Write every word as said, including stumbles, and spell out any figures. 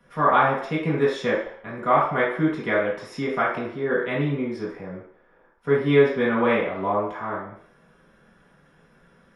For I have taken this ship, and got my crew together to see if I can hear any news of him, for he has been away a long time.